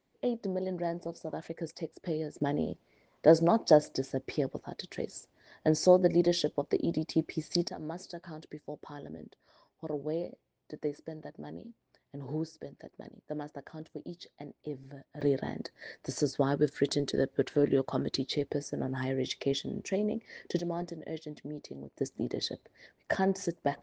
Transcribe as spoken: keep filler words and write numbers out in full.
eight million rands of South Africa's taxpayers' money does not just disappear without a trace. And so the leadership of the E D T P SETA must account before Parliament. Or where did they spend that money? And who spent that money? They must account for each and every rand. This is why we've written to the Portfolio Committee Chairperson on Higher Education and Training to demand an urgent meeting with this leadership. We can't sit back